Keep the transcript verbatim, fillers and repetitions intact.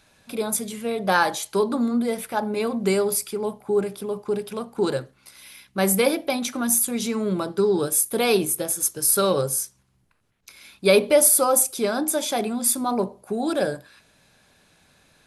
Criança de verdade. Todo mundo ia ficar, meu Deus, que loucura, que loucura, que loucura. Mas de repente começa a surgir uma, duas, três dessas pessoas. E aí pessoas que antes achariam isso uma loucura